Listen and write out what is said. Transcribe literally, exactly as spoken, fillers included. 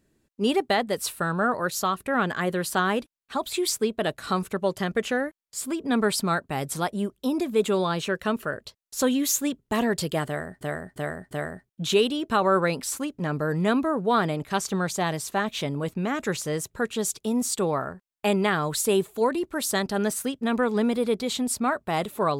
Need a bed that's firmer or softer on either side? Helps you sleep at a comfortable temperature? Sleep Number smart beds let you individualize your comfort, so you sleep better together. There, there, there. J D Power ranks Sleep Number number one in customer satisfaction with mattresses purchased in-store. And now save forty percent on the Sleep Number limited edition smart bed for a